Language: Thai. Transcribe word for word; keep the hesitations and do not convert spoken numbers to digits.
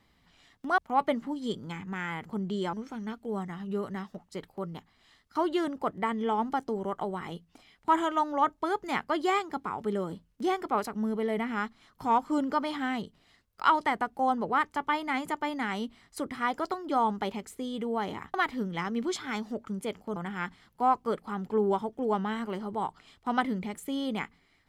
เมื่อเพราะว่าเป็นผู้หญิงไงมาคนเดียวผู้ฟังน่ากลัวนะเยอะนะ หกเจ็ด คนเนี่ยเขายืนกดดันล้อมประตูรถเอาไว้พอเธอลงรถปุ๊บเนี่ยก็แย่งกระเป๋าไปเลยแย่งกระเป๋าจากมือไปเลยนะคะขอคืนก็ไม่ให้เอาแต่ตะโกนบอกว่าจะไปไหนจะไปไหนสุดท้ายก็ต้องยอมไปแท็กซี่ด้วยอ่ะมาถึงแล้วมีผู้ชาย หกถึงเจ็ด คนนะคะก็เกิดความกลัวเขากลัวมากเลยเขาบอกพอมาถึงแท็กซี่เนี่ย